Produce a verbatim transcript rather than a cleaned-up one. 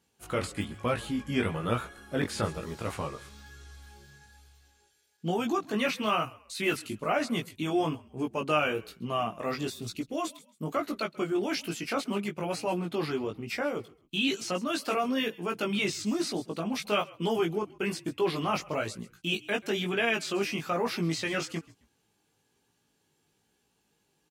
В Карской епархии иеромонах Александр Митрофанов. Новый год, конечно, светский праздник, и он выпадает на рождественский пост, но как-то так повелось, что сейчас многие православные тоже его отмечают. И, с одной стороны, в этом есть смысл, потому что Новый год, в принципе, тоже наш праздник. И это является очень хорошим миссионерским